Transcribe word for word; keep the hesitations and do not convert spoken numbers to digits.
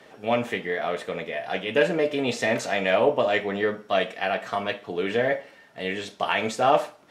one figure I was gonna get. Like, it doesn't make any sense, I know, but like when you're like at a Comic Palooza and you're just buying stuff,